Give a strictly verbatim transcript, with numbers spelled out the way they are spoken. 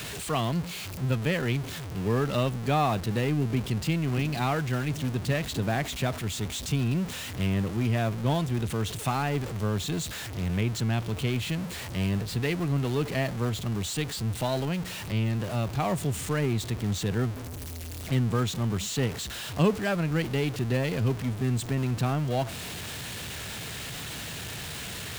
from the very Word of God. Today we'll be continuing our journey through the text of Acts chapter sixteen, and we have gone through the first five verses and made some application, and today we're going to look at verse number six and following, and a powerful phrase to consider in verse number six. I hope you're having a great day today. I hope you've been spending time walking